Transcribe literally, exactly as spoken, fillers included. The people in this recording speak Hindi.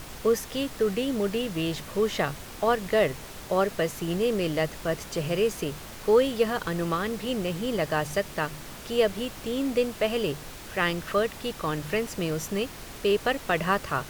उसकी तुडी-मुडी वेशभूषा, और गर्द, और पसीने में लथपथ चेहरे से, कोई यह अनुमान भी नहीं लगा सकता, कि अभी तीन दिन पहले, फ़्रैंकफ़र्ट की कॉन्फ़्रेंस में उसने, पेपर पढ़ा था,